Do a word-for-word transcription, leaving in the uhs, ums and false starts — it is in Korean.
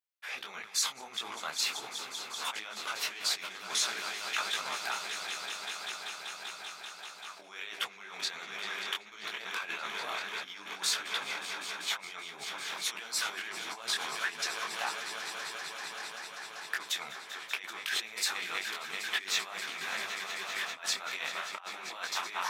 회동을 성공적으로 마치고 화려한 파티를 즐기는 모습을 펼쳐놓았다. 오웰의 동물농장은 동물들의 반란과 이웃 모습을 통해 혁명 이후 소련 사회를 우화적으로 그림자본다. 극중 계급 투쟁에 처해있던 돼지와 인간, 마지막에 아군과 적의